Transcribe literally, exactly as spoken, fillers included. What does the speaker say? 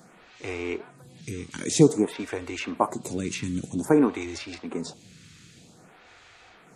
Uh, uh, Celtic F C Foundation bucket collection on the final day of the season against